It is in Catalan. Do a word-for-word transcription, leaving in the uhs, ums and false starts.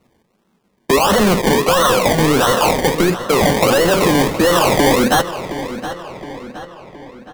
L'òrgan instructor del cos militar al Cossit té un servei de promoció de la comunitat